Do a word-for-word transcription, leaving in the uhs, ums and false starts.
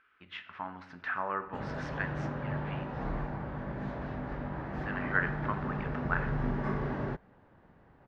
Each of almost intolerable suspense intervened. Then I heard him fumbling at the latch.